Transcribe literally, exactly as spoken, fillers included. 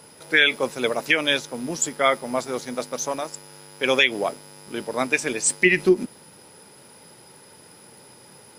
cóctel, con celebraciones, con música, con más de doscientas personas, pero da igual. Lo importante es el espíritu